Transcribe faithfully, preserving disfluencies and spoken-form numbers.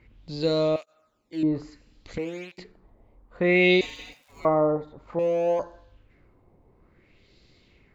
The is praised he was for